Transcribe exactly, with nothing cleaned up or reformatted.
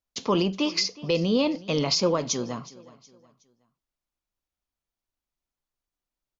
polítics venien en la seva ajuda.